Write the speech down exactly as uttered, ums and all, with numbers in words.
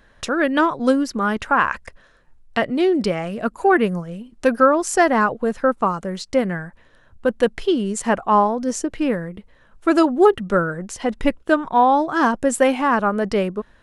and not lose my track. At noonday, accordingly, the girl set out with her father's dinner, but the peas had all disappeared, for the wood birds had picked them all up as they had on the day before.